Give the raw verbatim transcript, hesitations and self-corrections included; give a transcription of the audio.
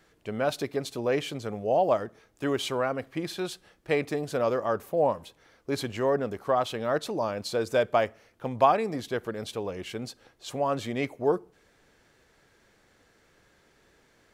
domestic installations, and wall art through its ceramic pieces, paintings, and other art forms. Lisa Jordan of the Crossing Arts Alliance says that by combining these different installations, Swan's unique work